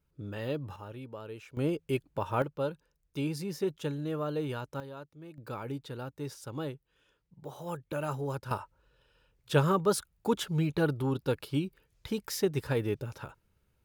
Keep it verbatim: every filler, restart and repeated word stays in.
मैं भारी बारिश में एक पहाड़ पर तेज़ी से चलने वाले यातायात में गाड़ी चलाते समय बहुत डरा हुआ था, जहाँ बस कुछ मीटर दूर तक ही ठीक से दिखाई देता था।